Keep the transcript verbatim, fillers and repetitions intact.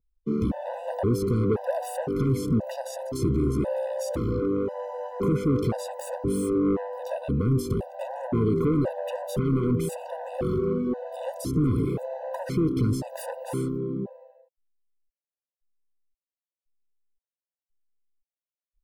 Ausgabe Dresden C D Kuschelklassik fünf Mainster Oricon zwei und jetzt neu Kuschelklassik fünf